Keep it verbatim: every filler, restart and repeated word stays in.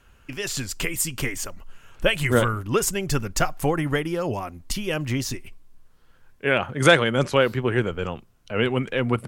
This is Casey Kasem. Thank you right. for listening to the Top forty Radio on T M G C. Yeah, exactly, and that's why people hear that they don't. I mean, when and with